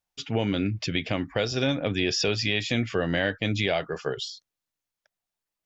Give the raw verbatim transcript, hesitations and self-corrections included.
woman to become president of the Association for American Geographers.